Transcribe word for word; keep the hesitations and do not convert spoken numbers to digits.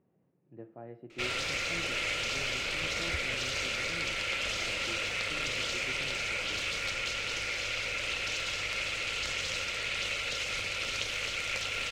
The fire situation is